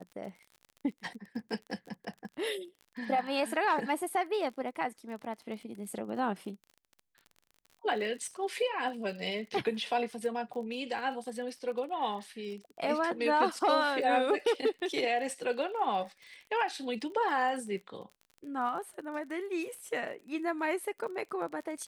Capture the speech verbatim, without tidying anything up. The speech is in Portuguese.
Pra mim é estrogonofe. Mas você sabia, por acaso, que meu prato preferido é estrogonofe? Olha, eu desconfiava, né? Porque quando a gente fala em fazer uma comida, ah, vou fazer um estrogonofe. Aí Eu meio que eu desconfiava adoro! que, que era estrogonofe. Eu acho muito básico. Nossa, não é delícia. E ainda mais você comer com uma batatinha